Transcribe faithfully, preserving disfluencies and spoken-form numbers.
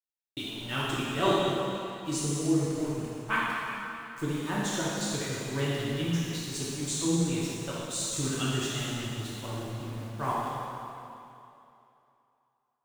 Now to be dealt with is the more important fact, for the abstract discussion of rent and interest is of use only as it helps to an understanding of this fundamental problem.